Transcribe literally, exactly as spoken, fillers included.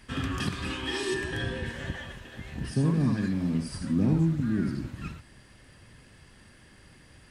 それでは入ります。Low Music。